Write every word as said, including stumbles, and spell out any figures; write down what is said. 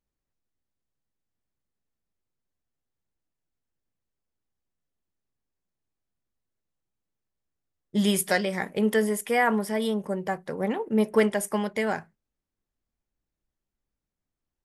Listo, Aleja. Entonces quedamos ahí en contacto. Bueno, me cuentas cómo te va.